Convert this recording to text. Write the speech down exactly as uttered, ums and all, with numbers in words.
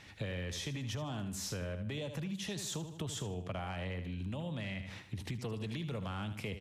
Eh, Shelley Jones, Beatrice Sottosopra è il nome, il titolo del libro, ma anche